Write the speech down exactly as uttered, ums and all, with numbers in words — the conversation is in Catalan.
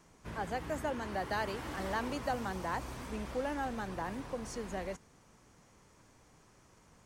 Els actes del mandatari, en l'àmbit del mandat, vinculen el mandant com si els hagués